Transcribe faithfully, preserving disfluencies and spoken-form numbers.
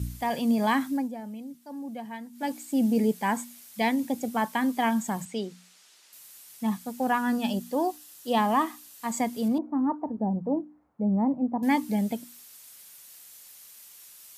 Tel inilah menjamin kemudahan, fleksibilitas, dan kecepatan transaksi. Nah, kekurangannya itu ialah aset ini sangat tergantung dengan internet dan teknologi.